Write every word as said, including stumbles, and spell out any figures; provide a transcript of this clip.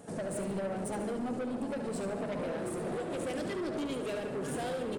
para seguir avanzando. Es una política que llegó para quedarse. Que se anoten no tienen que haber cursado ni